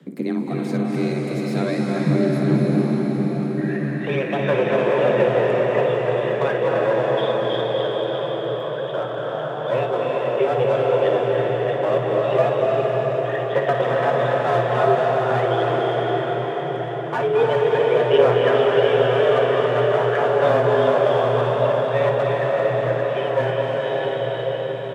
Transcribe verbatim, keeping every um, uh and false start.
Queríamos conocer qué, qué se sabe de esta experiencia. Sí, me pasa que estamos hablando del caso principal de los gobiernos de gestión y bueno, también el Estado judicial. Se está trabajando, se está avanzando, hay, hay líneas investigativas que han surgido, se están trabajando, no solo con C N C, también con la policía vecina.